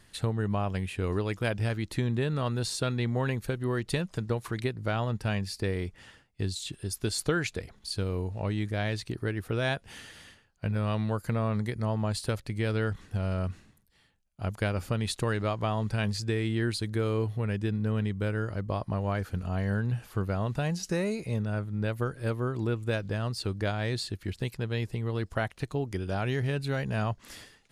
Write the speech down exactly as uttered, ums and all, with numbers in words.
Home Remodeling Show. Really glad to have you tuned in on this Sunday morning, February tenth. And don't forget, Valentine's Day is is this Thursday. So all you guys get ready for that. I know I'm working on getting all my stuff together. Uh, I've got a funny story about Valentine's Day. Years ago, when I didn't know any better, I bought my wife an iron for Valentine's Day, and I've never, ever lived that down. So guys, if you're thinking of anything really practical, get it out of your heads right now.